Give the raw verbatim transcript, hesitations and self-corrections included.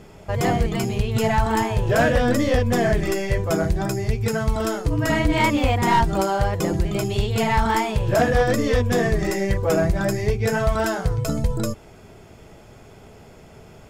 Jeremy and Nelly, Palangamikirama, Umani and Nako, W. Mikirawai, Jeremy and Nelly, Palangamikirama.